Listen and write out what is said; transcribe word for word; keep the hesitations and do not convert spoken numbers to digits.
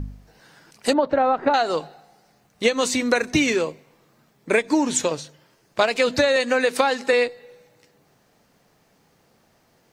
Hemos trabajado y hemos invertido recursos para que a ustedes no les falte